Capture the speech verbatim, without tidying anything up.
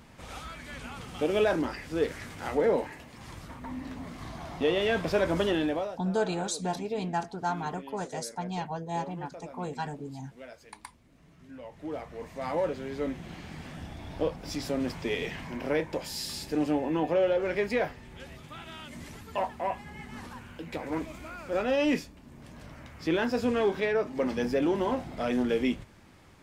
Carga el arma, sí, a huevo. Ya, ya, ya, pasar la campaña en Nevada. Ondorioz, berriro indartu da Maroko eta Espainia hegoaldearen arteko igarobidea. Locura, por favor, eso sí son... Oh, sí son, este... retos. Tenemos un agujero de la emergencia. Oh, oh. Ay, cabrón. ¡Peranéis! Si lanzas un agujero... Bueno, desde el uno... Ay, no le vi.